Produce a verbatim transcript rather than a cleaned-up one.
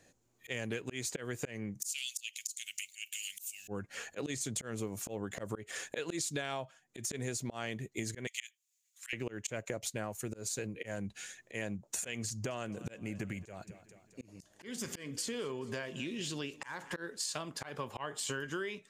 and at least everything sounds like it's going to be good going forward, at least in terms of a full recovery. At least now it's in his mind. He's going to get regular checkups now for this, and and and things done that need to be done. Here's the thing too, that usually after some type of heart surgery,